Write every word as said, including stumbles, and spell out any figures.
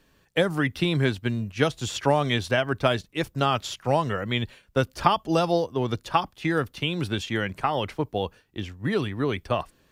every team has been just as strong as advertised, if not stronger. I mean, the top level or the top tier of teams this year in college football is really, really tough.